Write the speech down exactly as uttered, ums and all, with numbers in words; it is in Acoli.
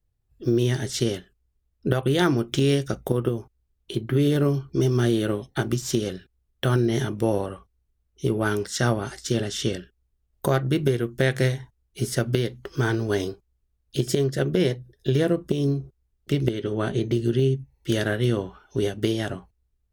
mia acel, dok yamo tye ka kodo i dwiro me mairo abicel tonne aboro i wang cawa acel acel. Kot bibedo peke i cabit man weng. I ceng cabit, liero piny bibedo wa i digri pyera aryo wi abiro.